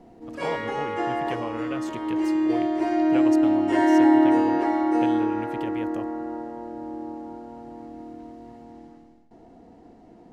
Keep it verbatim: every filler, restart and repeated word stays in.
Att, ah, men, oj, nu fick jag höra det där stycket. Oj, det var spännande sätt att tänka på. Eller nu fick jag veta